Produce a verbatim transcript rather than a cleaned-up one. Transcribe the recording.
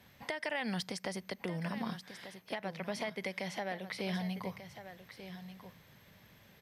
Aika rennosti sitä sitten duunaamaan. Ja Päät rupesi heti tekemään sävellyksiä ihan niinku